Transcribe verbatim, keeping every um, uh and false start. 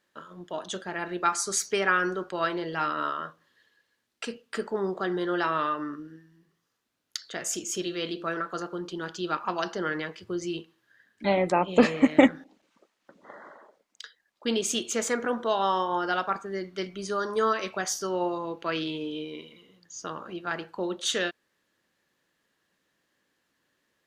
un po' giocare al ribasso sperando poi nella... che, che comunque almeno la... cioè sì, si riveli poi una cosa continuativa, a volte non è neanche così. Eh, esatto. E... quindi sì, si è sempre un po' dalla parte del, del bisogno e questo poi, non so, i vari coach